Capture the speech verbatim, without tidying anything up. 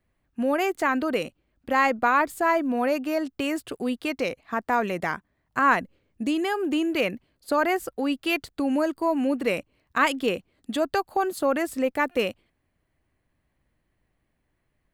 ᱢᱚᱬᱮ ᱪᱟᱸᱫᱳ ᱨᱮ ᱯᱨᱟᱭ ᱵᱟᱨ ᱥᱟᱭ ᱢᱚᱲᱮ ᱜᱮᱞ ᱴᱮᱥᱴ ᱩᱭᱠᱮᱴ ᱮ ᱦᱟᱛᱟᱣ ᱞᱮᱫᱟ ᱟᱨ ᱫᱤᱱᱟᱹᱢ ᱫᱤᱱ ᱨᱮᱱ ᱥᱚᱨᱮᱥ ᱩᱭᱠᱮᱴ ᱛᱩᱢᱟᱹᱞ ᱠᱚ ᱢᱩᱫᱽᱨᱮ ᱟᱡᱜᱮ ᱡᱚᱛᱚᱠᱷᱚᱱ ᱥᱚᱨᱮᱥ ᱞᱮᱠᱟᱛᱮ